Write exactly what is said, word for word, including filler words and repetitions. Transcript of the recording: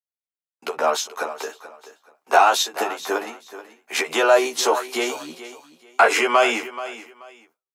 Dodal Sokrates. Dá se tedy tvrdit, že dělají, co chtějí a že mají